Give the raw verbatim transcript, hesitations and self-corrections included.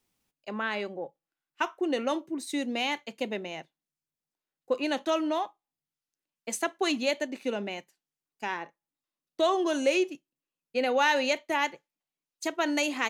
e maayo ngo hakkunde Lompoul-sur-Mer e Kébémer ko ina tolno e sappo e jeetati kilométre kaare towngol leydi ina waawi yettaade capannayyi ha